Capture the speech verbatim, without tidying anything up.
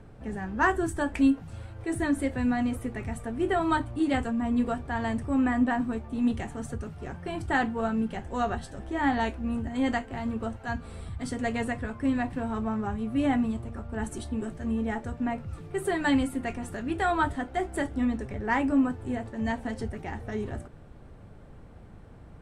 Ezen változtatni. Köszönöm szépen, hogy megnéztétek ezt a videómat, írjátok meg nyugodtan lent kommentben, hogy ti miket hoztatok ki a könyvtárból, miket olvastok jelenleg, minden érdekel nyugodtan, esetleg ezekről a könyvekről, ha van valami véleményetek, akkor azt is nyugodtan írjátok meg. Köszönöm, hogy megnéztétek ezt a videómat, ha tetszett, nyomjatok egy like gombot, illetve ne felejtsetek el feliratkozni.